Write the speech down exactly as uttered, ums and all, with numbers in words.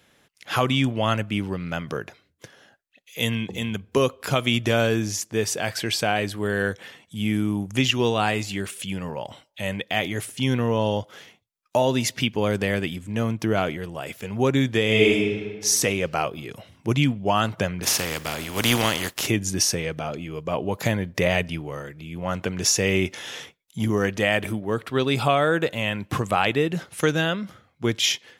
How do you want to be remembered? In in the book, Covey does this exercise where you visualize your funeral. And at your funeral, all these people are there that you've known throughout your life. And what do they say about you? What do you want them to say about you? What do you want your kids to say about you, about what kind of dad you were? Do you want them to say you were a dad who worked really hard and provided for them, which